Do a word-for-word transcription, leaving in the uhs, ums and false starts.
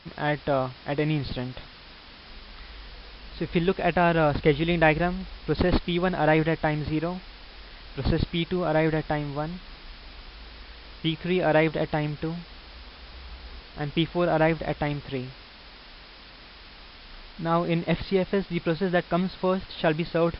at uh, at any instant. So if we look at our uh, scheduling diagram, process P one arrived at time zero, process P two arrived at time one, P three arrived at time two, and P four arrived at time three. Now in F C F S, the process that comes first shall be served